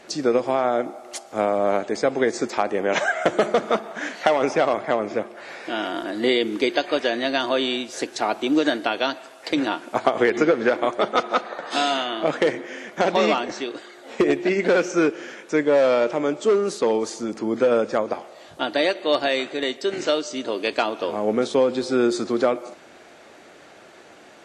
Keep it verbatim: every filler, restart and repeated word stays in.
记得的话，呃，等下不可以吃茶點嘅，開玩笑，開玩笑。啊，你唔記得嗰陣，一陣可以食茶點嗰陣，大家傾下。啊 ，OK， 這個比較好。啊 ，OK， 開玩笑。第一個是這個，他們遵守使徒的教導。啊，第一個係佢哋遵守使徒嘅教導。啊，我們說就是使徒教。